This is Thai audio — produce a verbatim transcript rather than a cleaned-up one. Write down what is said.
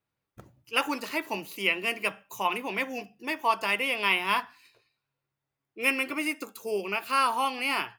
แล้วคุณจะให้ผมเสียเงินกับของที่ผมไม่ภูมิ ไม่พอใจได้ยังไงครับ เงินมันก็ไม่ใช่ถูก ๆ นะ ค่าห้องเนี่ย